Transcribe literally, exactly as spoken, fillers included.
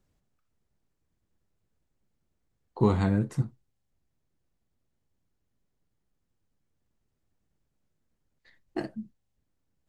Correto.